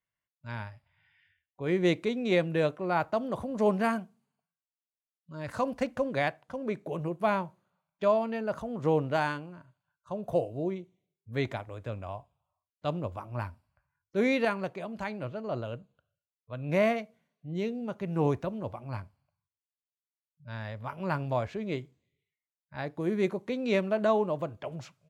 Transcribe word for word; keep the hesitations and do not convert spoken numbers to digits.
À, quý vị kinh nghiệm được là tâm nó không rộn ràng, à, không thích không ghét, không bị cuốn hút vào, cho nên là không rộn ràng, không khổ vui vì các đối tượng đó. Tâm nó vắng lặng. Tuy rằng là cái âm thanh nó rất là lớn, vẫn nghe, nhưng mà cái nội tâm nó vắng lặng. À, vắng lặng mọi suy nghĩ. À, quý vị có kinh nghiệm là đâu nó vẫn trống,